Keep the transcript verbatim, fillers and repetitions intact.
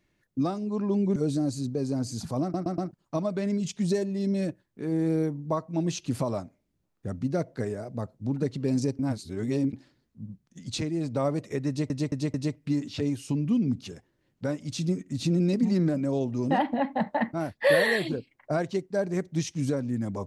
Langur lungur, özensiz bezensiz falan, ama benim iç güzelliğimi e, bakmamış ki falan. Ya bir dakika ya, bak buradaki benzetme istiyor. İçeriye davet edecek, edecek, edecek, edecek bir şey sundun mu ki? Ben içinin, içinin ne bileyim ben ne olduğunu. Ha, erkekler de hep dış güzelliğine bak.